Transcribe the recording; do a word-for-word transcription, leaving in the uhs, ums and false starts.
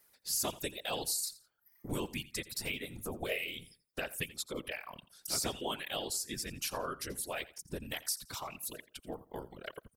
something else will be dictating the way that things go down. Okay. Someone else is in charge of, like, the next conflict or, or whatever.